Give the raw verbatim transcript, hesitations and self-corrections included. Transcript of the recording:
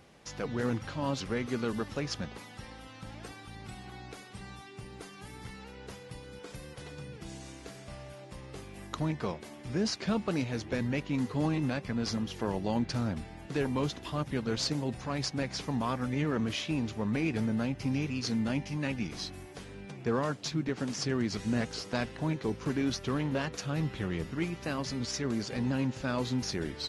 that wear and cause regular replacement. Coinco. This company has been making coin mechanisms for a long time. Their most popular single-price mechs for modern-era machines were made in the nineteen eighties and nineteen nineties. There are two different series of mechs that Coinco produced during that time period: three thousand series and nine thousand series.